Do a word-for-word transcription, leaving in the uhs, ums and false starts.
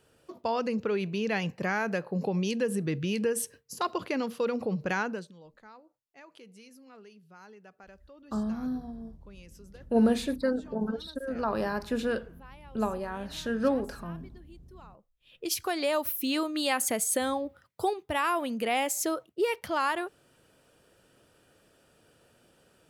Podem proibir a entrada com comidas e bebidas só porque não foram compradas no local? É o que diz uma lei válida para todo o estado. 哦，Conheça os 我们是 detalhes com 真，我们 Giovana 是老 Serra. 鸭，就 Quem 是 vai ao 老鸭 cinema 是 já 肉 sabe 汤。do ritual. Escolher o filme e a sessão, comprar o ingresso e, é claro,